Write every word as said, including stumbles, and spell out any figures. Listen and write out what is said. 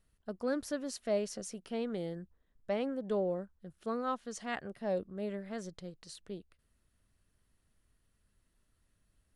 A glimpse of his face as he came in, banged the door, and flung off his hat and coat made her hesitate to speak.